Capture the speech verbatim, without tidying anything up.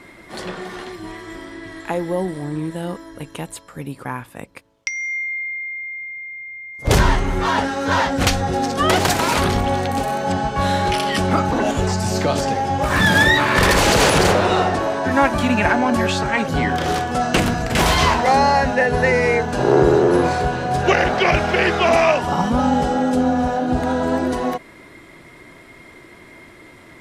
I will warn you though, it gets pretty graphic. It's disgusting. You're not getting it, I'm on your side here. Run, Lily! We're good people!